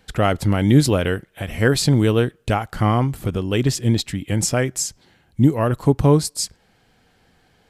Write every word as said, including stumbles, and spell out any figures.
Subscribe to my newsletter at harrison wheeler dot com for the latest industry insights, new article posts,